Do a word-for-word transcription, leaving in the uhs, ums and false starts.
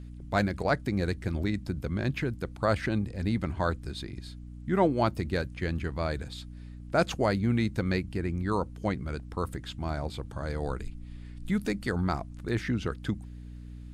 By neglecting it, it can lead to dementia, depression, and even heart disease. You don't want to get gingivitis. That's why you need to make getting your appointment at Perfect Smiles a priority. Do you think your mouth issues are too